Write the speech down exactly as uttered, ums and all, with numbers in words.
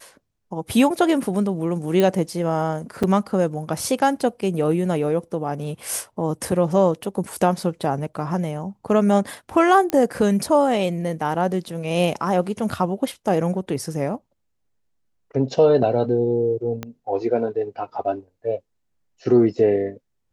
어, 비용적인 부분도 물론 무리가 되지만 그만큼의 뭔가 시간적인 여유나 여력도 많이 어, 들어서 조금 부담스럽지 않을까 하네요. 그러면 폴란드 근처에 있는 나라들 중에 아, 여기 좀 가보고 싶다 이런 곳도 있으세요? 근처의 나라들은 어지간한 데는 다 가봤는데, 주로 이제